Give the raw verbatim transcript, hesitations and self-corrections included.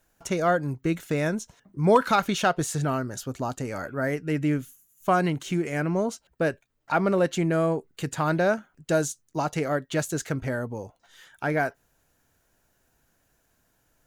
Latte art and big fans. More Coffee Shop is synonymous with latte art, right? They do fun and cute animals, but I'm going to let you know Kitanda does latte art just as comparable. I got